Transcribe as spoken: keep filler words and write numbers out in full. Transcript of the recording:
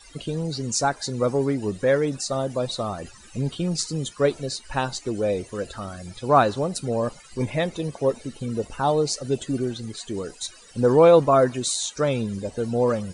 The kings in Saxon revelry were buried side by side, and Kingston's greatness passed away for a time, to rise once more when Hampton Court became the palace of the Tudors and the Stuarts, and the royal barges strained at their moorings